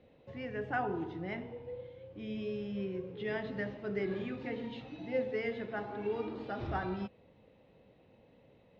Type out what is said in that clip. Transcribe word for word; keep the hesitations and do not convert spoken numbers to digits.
Fiz a saúde, né? E diante dessa pandemia, o que a gente deseja para todos, as famílias,